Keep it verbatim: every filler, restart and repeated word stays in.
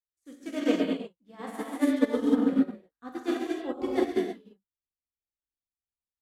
gas